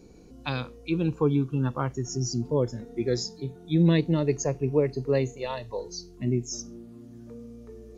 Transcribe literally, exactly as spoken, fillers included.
uh, even for you cleanup artists, is important, because if you might not exactly where to place the eyeballs, and it's